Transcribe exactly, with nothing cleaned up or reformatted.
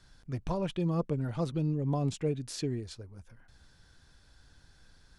They polished him up, and her husband remonstrated seriously with her.